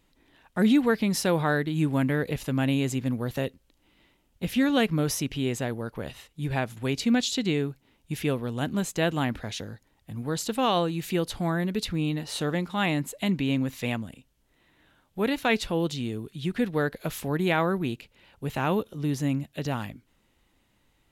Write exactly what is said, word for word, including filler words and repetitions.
Are you working so hard you wonder if the money is even worth it? If you're like most C P As I work with, you have way too much to do, you feel relentless deadline pressure, and worst of all, you feel torn between serving clients and being with family. What if I told you you could work a forty-hour week without losing a dime?